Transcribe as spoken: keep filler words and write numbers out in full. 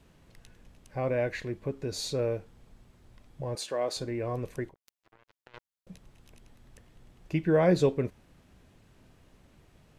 how to actually put this uh, monstrosity on the frequency. Keep your eyes open.